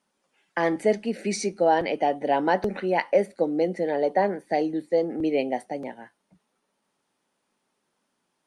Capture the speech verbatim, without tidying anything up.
Antzerki fisikoan eta dramaturgia ez konbentzionaletan zaildu zen Miren Gaztañaga.